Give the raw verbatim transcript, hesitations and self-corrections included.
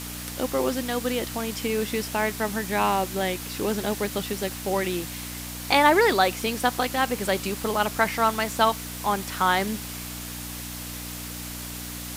Oprah was a nobody at twenty-two. She was fired from her job. Like, she wasn't Oprah until she was like forty. And I really like seeing stuff like that because I do put a lot of pressure on myself on time.